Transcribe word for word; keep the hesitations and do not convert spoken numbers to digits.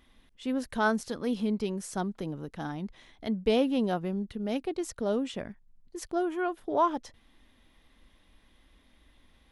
She was constantly hinting something of the kind, and begging of him to make a disclosure. Disclosure of what?